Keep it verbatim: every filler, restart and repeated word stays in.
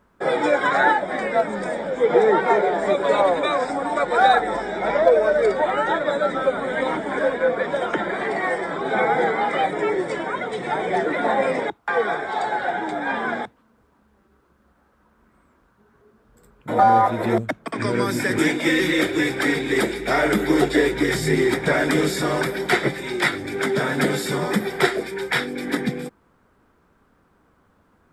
Comment c'est dégueulé, dégueulé, à le goût de c'est Daniel Son, Daniel Son.